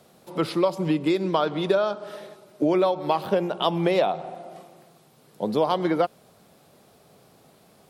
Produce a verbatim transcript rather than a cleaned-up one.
beschlossen, wir gehen mal wieder Urlaub machen am Meer. Und so haben wir gesagt,